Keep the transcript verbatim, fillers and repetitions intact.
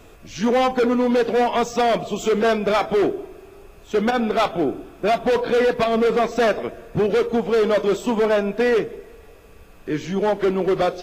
Jurons que nous nous mettrons ensemble sous ce même drapeau, ce même drapeau, drapeau créé par nos ancêtres pour recouvrer notre souveraineté, et jurons que nous rebâtirons